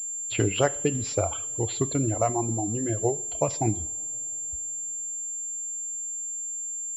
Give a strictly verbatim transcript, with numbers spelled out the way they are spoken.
Monsieur Jacques Pélissard, pour soutenir l'amendement numéro trois cent deux.